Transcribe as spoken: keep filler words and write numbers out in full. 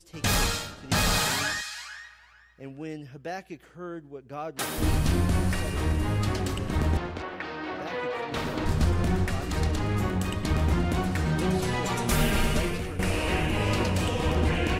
take us to these things. And when Habakkuk heard what God was doing,